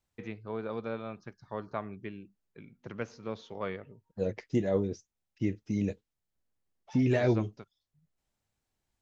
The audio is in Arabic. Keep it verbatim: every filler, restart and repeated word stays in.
دي هو ده هو ده اللي انا مسكت حاولت اعمل بيه ال- الترباس ده الصغير. ده كتير قوي يا اسطى، كتير، تقيلة، تقيلة قوي. بالظبط.